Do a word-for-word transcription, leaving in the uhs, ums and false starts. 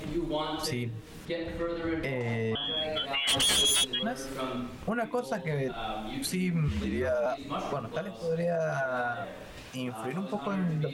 Sí. Eh, una cosa que sí diría, bueno, tal vez podría influir un poco en lo